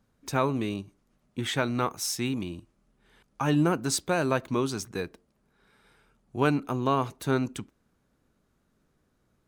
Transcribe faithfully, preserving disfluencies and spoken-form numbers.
Tell me, you shall not see me. I'll not despair like Moses did. When Allah turned to